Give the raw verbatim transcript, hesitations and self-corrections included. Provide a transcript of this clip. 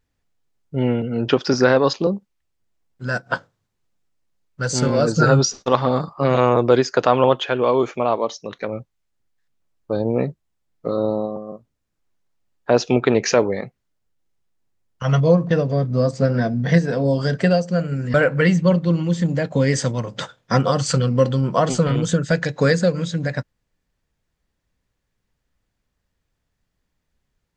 مم. شفت الذهاب اصلا؟ لا، بس هو مم. الذهاب اصلا. الصراحه، آه باريس كانت عامله ماتش حلو قوي في ملعب ارسنال كمان. فاهمني؟ ف- حاسس ممكن يكسبوا يعني. انا بقول كده برضو اصلا، بحيث وغير كده اصلا بار- باريس برضو الموسم ده كويسه برضو عن ارسنال. برضو ارسنال مم. الموسم اللي فات كانت كويسه، والموسم ده كانت.